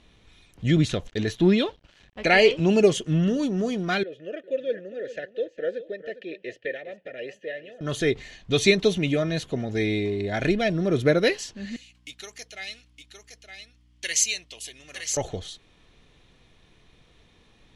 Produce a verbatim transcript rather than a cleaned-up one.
Ubisoft, el estudio, okay. trae números muy, muy malos. No recuerdo el número exacto, pero haz de cuenta que esperaban para este año, no sé, doscientos millones como de arriba en números verdes. Uh-huh. Y creo que traen, y creo que traen trescientos en números rojos.